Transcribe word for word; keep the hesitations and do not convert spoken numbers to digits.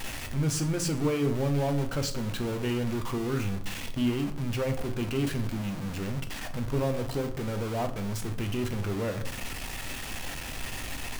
In the submissive way of one long accustomed to obey under coercion, he ate and drank what they gave him to eat and drink, and put on the cloak and other wrappings that they gave him to wear.